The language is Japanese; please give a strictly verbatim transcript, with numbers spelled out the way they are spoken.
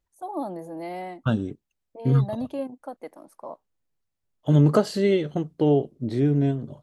そうなんですね。はい。えー、何なんか、系飼ってたんですか？あの、昔、本当じゅうねん、